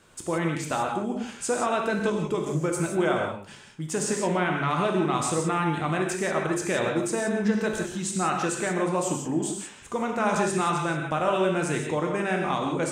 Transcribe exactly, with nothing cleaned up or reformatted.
Spojených států se ale tento útok vůbec neujal. Více si o mém náhledu na srovnání americké a britské levice můžete přečíst na Českém rozhlasu Plus v komentáři s názvem Paralely mezi Corbynem a U S